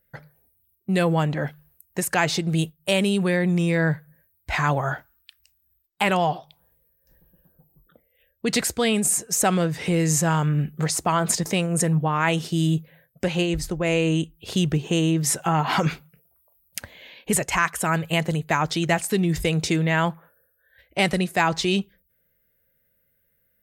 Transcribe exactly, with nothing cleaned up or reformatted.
No wonder. This guy shouldn't be anywhere near power at all. Which explains some of his um, response to things and why he behaves the way he behaves. Um, his attacks on Anthony Fauci. That's the new thing too now. Anthony Fauci